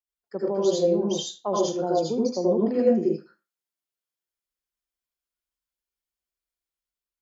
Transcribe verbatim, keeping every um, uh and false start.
que posa en ús els locals buits del nucli antic.